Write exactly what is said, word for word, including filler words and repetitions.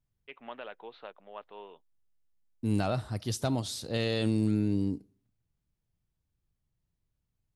Eh, ¿Cómo anda la cosa? ¿Cómo va todo? Nada, aquí estamos. Em,